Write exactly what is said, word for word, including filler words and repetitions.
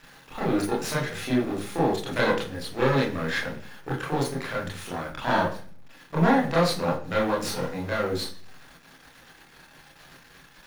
Suppose that the centrifugal force developed in its whirling motion would cause the cone to fly apart. And why it does not, no one certainly knows.